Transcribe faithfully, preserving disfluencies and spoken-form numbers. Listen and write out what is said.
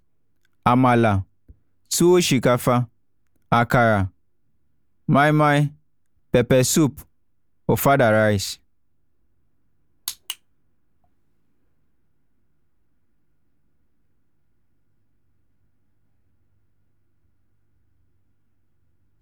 àmàlà, tuwo shinkafa, akara, moi-moi, pepper soup, ofada rice.